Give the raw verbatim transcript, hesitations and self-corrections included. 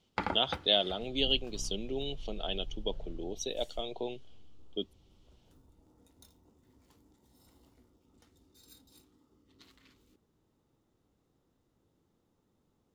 Nach der langwierigen Gesundung von einer Tuberkulose-Erkrankung